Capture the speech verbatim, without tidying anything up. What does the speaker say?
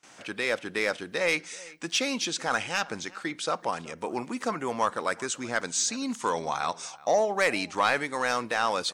after day after day after day, the change just kind of happens. It creeps up on you. But when we come into a market like this we haven't seen for a while, already driving around Dallas,